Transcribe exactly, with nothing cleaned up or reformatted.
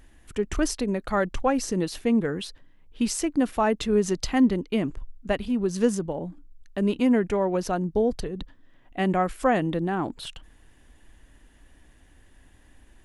After twisting the card twice in his fingers, he signified to his attendant imp that he was visible, and the inner door was unbolted, and our friend announced.